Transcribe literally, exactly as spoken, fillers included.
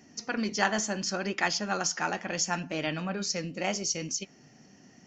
Per mitjà d'ascensor i caixa de l'escala carrer Sant Pere, números cent tres i cent cinc.